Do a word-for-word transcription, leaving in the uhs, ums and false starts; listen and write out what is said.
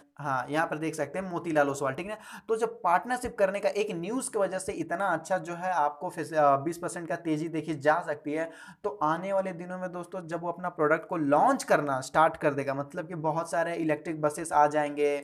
हाँ यहाँ पर देख सकते हैं मोतीलाल ओसवाल, ठीक है। तो जब पार्टनरशिप करने का एक न्यूज़ की वजह से इतना अच्छा जो है आपको बीस परसेंट का तेजी देखी जा सकती है, तो आने वाले दिनों में दोस्तों जब वो अपना प्रोडक्ट को लॉन्च करना स्टार्ट कर देगा, मतलब कि बहुत सारे इलेक्ट्रिक बसेस आ जाएंगे,